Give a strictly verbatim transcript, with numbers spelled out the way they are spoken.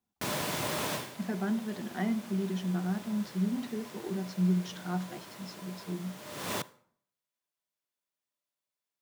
Der Verband wird in allen politischen Beratungen zur Jugendhilfe oder zum Jugendstrafrecht hinzugezogen.